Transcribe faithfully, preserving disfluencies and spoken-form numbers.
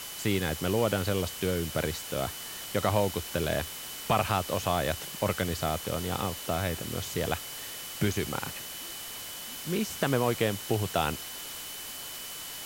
siinä, että me luodaan sellaista työympäristöä, joka houkuttelee parhaat osaajat organisaatioon ja auttaa heitä myös siellä pysymään. Mistä me oikein puhutaan